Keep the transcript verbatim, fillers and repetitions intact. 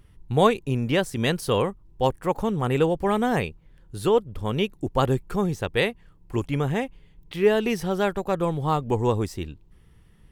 মই ইণ্ডিয়া চিমেণ্টছৰ পত্ৰখন মানি ল'ব পৰা নাই য'ত ধোনীক উপাধ্যক্ষ হিচাপে প্ৰতি মাহে তিয়াল্লিছ হাজাৰ টকা দৰমহা আগবঢ়োৱা হৈছিল।